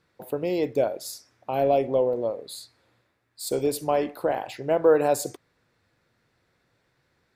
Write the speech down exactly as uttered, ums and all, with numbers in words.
For me, it does. I like lower lows. So this might crash. Remember, it has support.